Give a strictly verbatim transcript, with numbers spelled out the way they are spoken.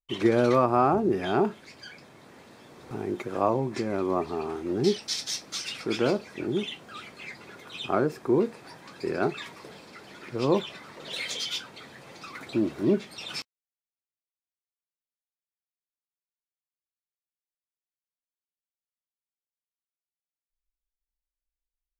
Gelber Hahn, ja. Ein grau-gelber Hahn, ne? So das, ne? Alles gut, ja. So. Mhm.